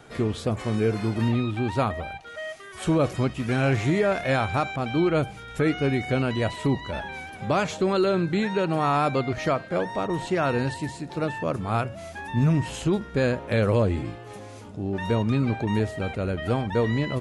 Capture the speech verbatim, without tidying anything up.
que o sanfoneiro Domingos usava. Sua fonte de energia é a rapadura feita de cana-de-açúcar. Basta uma lambida numa aba do chapéu para o cearense se transformar num super-herói. O Belmino, no começo da televisão, Belmino